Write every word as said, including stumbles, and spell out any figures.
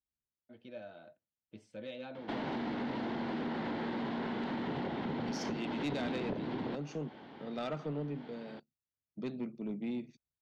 كده في السريع يعني ولا؟ بس دي جديدة عليا دي لانشون. اللي أعرفه إن هو بيبقى بيض بالبلو بيف